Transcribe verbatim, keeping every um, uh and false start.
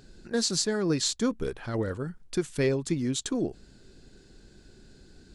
necessarily stupid, however, to fail to use tools.